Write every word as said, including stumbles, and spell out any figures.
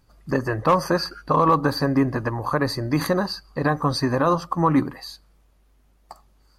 Desde entonces, todos los descendientes de mujeres indígenas eran considerados como libres.